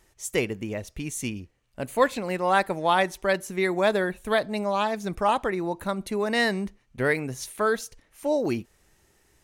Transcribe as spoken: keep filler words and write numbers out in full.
stated the S P C. Unfortunately, the lack of widespread severe weather threatening lives and property will come to an end during this first full week